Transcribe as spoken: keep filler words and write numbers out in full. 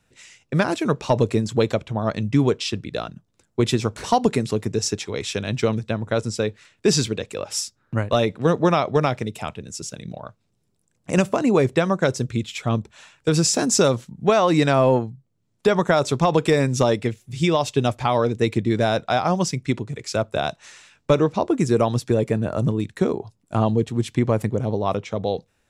Imagine Republicans wake up tomorrow and do what should be done, which is Republicans look at this situation and join with Democrats and say, this is ridiculous. Right. Like we're we're not we're not going to countenance this anymore. In a funny way, if Democrats impeach Trump, there's a sense of, well, you know, Democrats, Republicans, like if he lost enough power that they could do that, I, I almost think people could accept that. But Republicans, it'd almost be like an, an elite coup, um, which which people I think would have a lot of trouble